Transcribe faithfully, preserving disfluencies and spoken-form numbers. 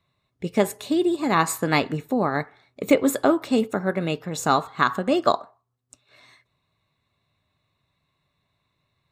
because Katie had asked the night before if it was okay for her to make herself half a bagel.